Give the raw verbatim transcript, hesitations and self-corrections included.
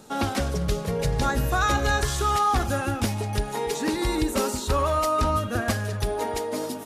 My Father showed them, Jesus showed them.